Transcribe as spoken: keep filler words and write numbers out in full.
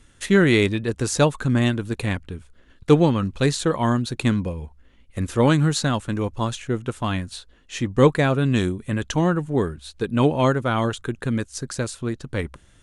Infuriated at the self-command of the captive, the woman placed her arms akimbo, and throwing herself into a posture of defiance, she broke out anew in a torrent of words that no art of ours could commit successfully to paper.